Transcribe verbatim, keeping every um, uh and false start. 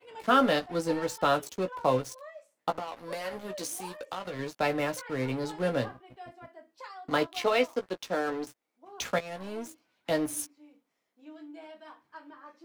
comment was in response to a post about men who deceive others by masquerading as women. My choice of the terms trannies and